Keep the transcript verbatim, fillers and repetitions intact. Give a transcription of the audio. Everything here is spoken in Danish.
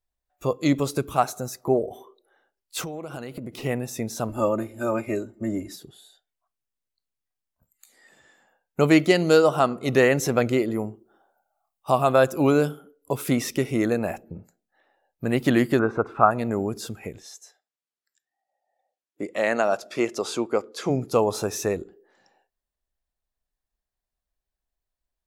På ypperstepræstens gård turde han ikke bekende sin samhørighed med Jesus. Når vi igen møder ham i dagens evangelium, har han været ude og fiske hele natten, men ikke lykkedes at fange noget som helst. Vi aner, at Peter sukker tungt over sig selv.